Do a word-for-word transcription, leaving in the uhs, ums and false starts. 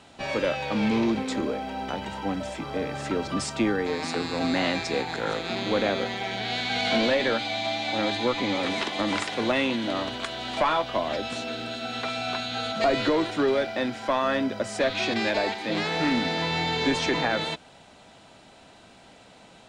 put a, a mood to it. Like if one fe it feels mysterious or romantic or whatever. And later, when I was working on, on the Spillane uh, file cards, I'd go through it and find a section that I'd think, hmm, this should have